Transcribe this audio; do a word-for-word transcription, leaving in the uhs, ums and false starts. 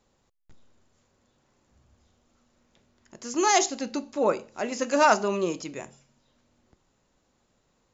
а ты знаешь что ты тупой алиса гораздо умнее тебя